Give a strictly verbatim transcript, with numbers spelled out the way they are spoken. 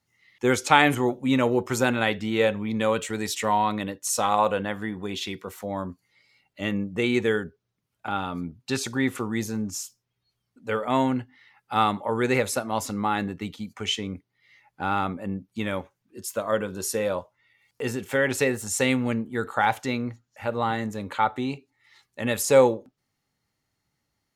there's times where, you know, we'll present an idea and we know it's really strong and it's solid in every way, shape, or form. And they either um, disagree for reasons their own um, or really have something else in mind that they keep pushing. Um, and, you know, it's the art of the sale. Is it fair to say it's the same when you're crafting headlines and copy? And if so,